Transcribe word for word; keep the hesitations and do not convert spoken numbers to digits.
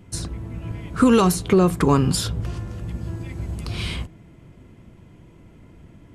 who lost loved ones.